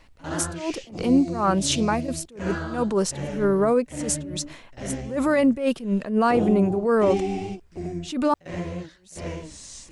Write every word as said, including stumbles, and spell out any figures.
Pedestaled and in bronze, she might have stood with the noblest of her heroic sisters, as liver and bacon enlivening the world. She belonged to the